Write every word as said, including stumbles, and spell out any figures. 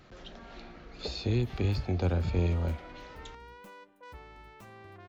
все песни дорофеевой